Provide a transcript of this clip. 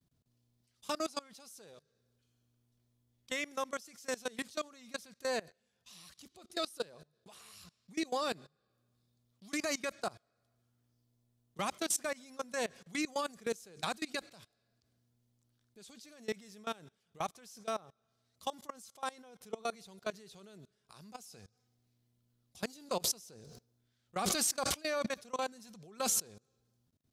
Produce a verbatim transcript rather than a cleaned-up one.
환호성을 쳤어요. 게임 넘버 식스에서 일 점으로 이겼을 때 아, 기뻐 뛰었어요. 와, we won. 우리가 이겼다. 랍터스가 이긴 건데 we won 그랬어요. 나도 이겼다. 근데 솔직한 얘기지만 랍터스가 컨퍼런스 파이널 들어가기 전까지 저는 안 봤어요. 관심도 없었어요. 랍터스가 플레이오프에 들어갔는지도 몰랐어요.